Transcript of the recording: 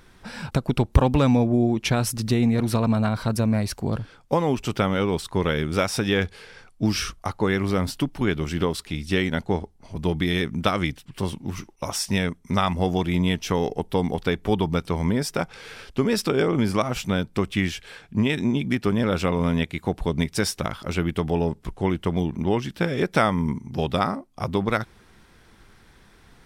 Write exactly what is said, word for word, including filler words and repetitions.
Takúto problémovú časť dejín Jeruzalema nachádzame aj skôr. Ono už to tam je dosť skorej. V zásade už ako Jeruzalém vstupuje do židovských dejín, ako ho dobie David. To už vlastne nám hovorí niečo o tom, o tej podobe toho miesta. To miesto je veľmi zvláštne, totiž nie, nikdy to neležalo na nejakých obchodných cestách a že by to bolo kvôli tomu dôležité. Je tam voda a dobrá